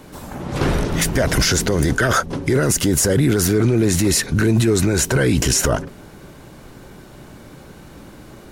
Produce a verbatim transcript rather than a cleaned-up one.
В пятом-шестом веках иранские цари развернули здесь грандиозное строительство.